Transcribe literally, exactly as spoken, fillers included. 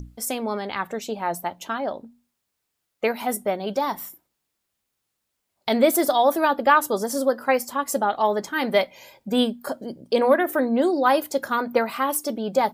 the same woman after she has that child. There has been a death. And this is all throughout the Gospels. This is what Christ talks about all the time, that the in order for new life to come, there has to be death.